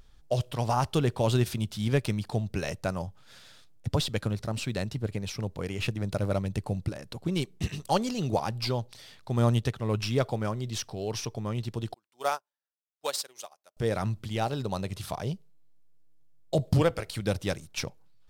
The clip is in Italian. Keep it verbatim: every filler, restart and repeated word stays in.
ho trovato le cose definitive che mi completano. E poi si beccano il tram sui denti perché nessuno poi riesce a diventare veramente completo. Quindi ogni linguaggio, come ogni tecnologia, come ogni discorso, come ogni tipo di cultura, può essere usata per ampliare le domande che ti fai oppure per chiuderti a riccio.